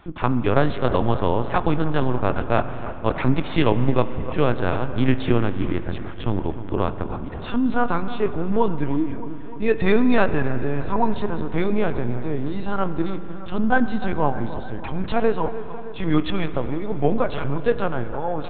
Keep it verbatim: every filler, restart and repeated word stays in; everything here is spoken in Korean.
밤 열한 시가 넘어서 사고 현장으로 가다가 어, 당직실 업무가 급조하자 이를 지원하기 위해 다시 구청으로 돌아왔다고 합니다. 참사 당시에 공무원들이 이게 대응해야 되는데, 상황실에서 대응해야 되는데 이 사람들이 전단지 제거하고 있었어요. 경찰에서 지금 요청했다고. 이거 뭔가 잘못됐잖아요.